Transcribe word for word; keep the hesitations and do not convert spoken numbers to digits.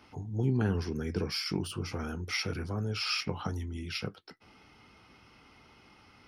Mój mężu najdroższy, usłyszałem przerywany szlochaniem jej szept.